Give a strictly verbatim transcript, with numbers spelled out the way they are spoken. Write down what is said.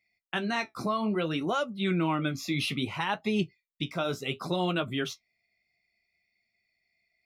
And that clone really loved you, Norman, so you should be happy because a clone of your